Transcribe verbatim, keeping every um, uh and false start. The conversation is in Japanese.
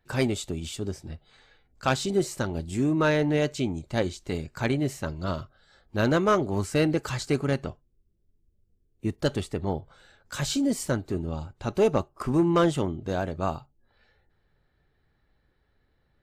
買い主と一緒ですね。貸主さんがじゅうまんえんの家賃に対して借り主さんがななまんごせんえんで貸してくれと言ったとしても、貸主さんというのは、例えば区分マンションであれば、